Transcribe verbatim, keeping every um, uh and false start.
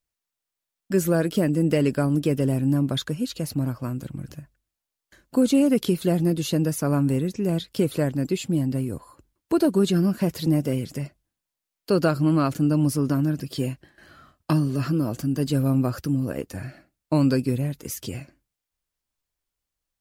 Qızları kəndin dəliqanlı gədələrindən başqa heç kəs maraqlandırmırdı. Qocaya da keyflərinə düşəndə salam verirdilər, keyflərinə düşməyəndə yox. Bu da qocanın xətrinə dəyirdi. Dodağının altında mızıldanırdı ki, Allahın altında cavan vaxtım olaydı. Onda görərdiniz ki...